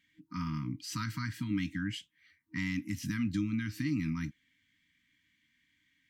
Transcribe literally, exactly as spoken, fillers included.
um, sci-fi filmmakers, and it's them doing their thing. And like,